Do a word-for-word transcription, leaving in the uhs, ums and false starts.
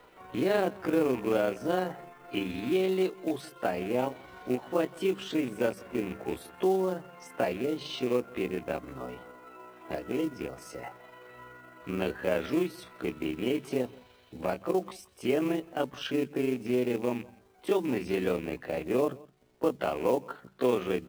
Я открыл глаза и еле устоял, ухватившись за спинку стула, стоящего передо мной. Огляделся. Нахожусь в кабинете, вокруг стены, обшитые деревом, темно-зеленый ковер, потолок тоже